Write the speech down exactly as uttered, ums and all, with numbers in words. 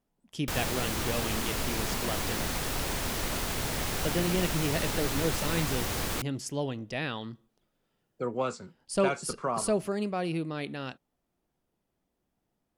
keep that run going if he was left in it. But then again, if he if there was no signs of him slowing down, there wasn't. So that's the problem. So for anybody who might not